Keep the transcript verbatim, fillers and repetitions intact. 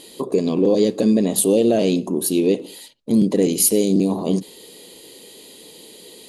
que no lo hay acá en Venezuela e inclusive entre diseños,